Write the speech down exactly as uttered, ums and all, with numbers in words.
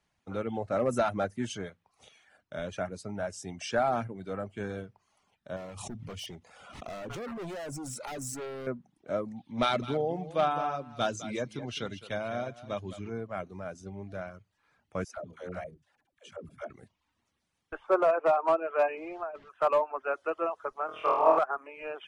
داره محترم و زحمتکشه شهرستان نسیم شهر. امیدوارم که خوب باشین. جان مهی عزیز، از مردم و وضعیت مشارکت و حضور مردم عزیزمون در پای صندوق رای اشاره بفرمایید. بسم الله الرحمن الرحیم. عرض سلام مجدد دارم خدمت شما و همه